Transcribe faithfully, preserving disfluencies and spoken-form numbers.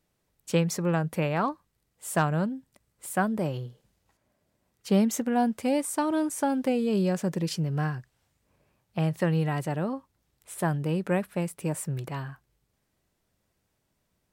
제임스 블런트예요. Sun on Sunday. 제임스 블런트의 Sun on Sunday에 이어서 들으신 음악 앤서니 라자로 Sunday Breakfast였습니다.